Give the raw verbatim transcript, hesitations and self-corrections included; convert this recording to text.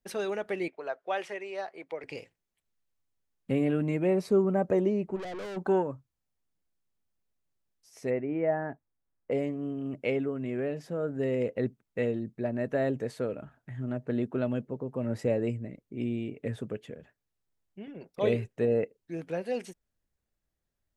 Eso de una película, ¿cuál sería y por qué? En el universo de una película, loco, sería en el universo de El, El Planeta del Tesoro. Es una película muy poco conocida de Disney y es súper chévere. Mm, oye, Este, el planeta del